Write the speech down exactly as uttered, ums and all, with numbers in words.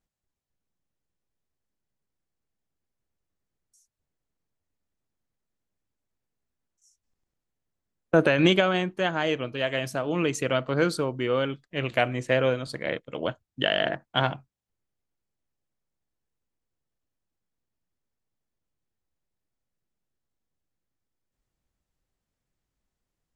O sea, técnicamente, ajá, y de pronto ya que en Sahagún le hicieron el proceso, se volvió el, el carnicero de no sé qué, pero bueno, ya, ya, ya, ajá.